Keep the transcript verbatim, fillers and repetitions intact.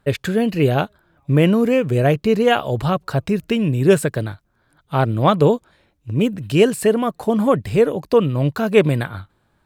Restaurant ᱨᱮᱭᱟᱜ menu ᱨᱮ variety ᱨᱮᱭᱟᱜ ᱚᱵᱷᱟᱵᱽ ᱠᱷᱟᱹᱛᱤᱨ ᱛᱮᱧ ᱱᱤᱨᱟᱹᱥ ᱟᱠᱟᱱᱟ, ᱟᱨ ᱱᱚᱶᱟ ᱫᱚ ᱢᱤᱫ ᱜᱮᱞ ᱥᱮᱨᱢᱟ ᱠᱷᱚᱱ ᱦᱚᱸ ᱰᱷᱮᱨ ᱚᱠᱛᱚ ᱱᱚᱝᱠᱟ ᱜᱮ ᱢᱮᱱᱟᱜᱼᱟ ᱾